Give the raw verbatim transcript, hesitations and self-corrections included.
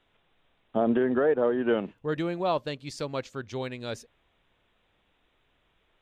I'm doing great. How are you doing? We're doing well. Thank you so much for joining us.